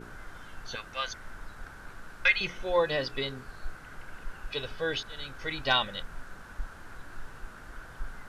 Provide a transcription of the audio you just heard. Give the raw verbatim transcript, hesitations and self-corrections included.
So Buzz, Whitey Ford has been, for the first inning, pretty dominant.